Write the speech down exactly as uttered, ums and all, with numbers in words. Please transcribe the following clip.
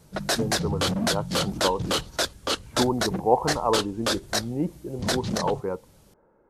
wenn man die Märkte anschaut, ist schon gebrochen, aber wir sind jetzt nicht in einem großen Aufwärtstrend